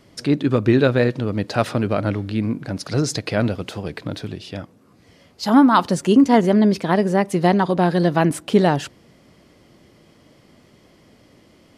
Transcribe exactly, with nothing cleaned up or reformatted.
Es geht über Bilderwelten, über Metaphern, über Analogien. Ganz, das ist der Kern der Rhetorik, natürlich, ja. Schauen wir mal auf das Gegenteil. Sie haben nämlich gerade gesagt, Sie werden auch über Relevanzkiller sprechen.